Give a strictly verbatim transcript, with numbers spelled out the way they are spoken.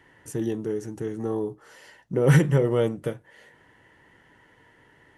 leyendo eso, entonces no, no, no aguanta.